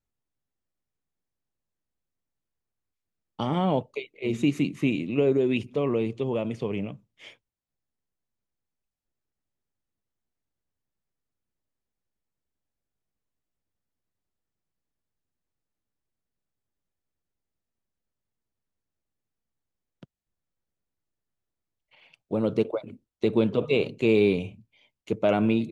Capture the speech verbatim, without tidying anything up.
Ah, ok. Eh, sí, sí, sí, lo, lo he visto, lo he visto jugar a mi sobrino. Bueno, te cuento, te cuento que, que, que para mí